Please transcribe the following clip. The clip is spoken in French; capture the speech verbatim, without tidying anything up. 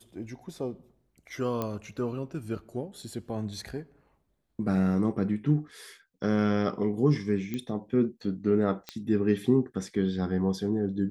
Et du coup, ça, tu as, tu t'es orienté vers quoi, si c'est pas indiscret? Ben non, pas du tout. Euh, en gros, je vais juste un peu te donner un petit débriefing parce que j'avais mentionné au début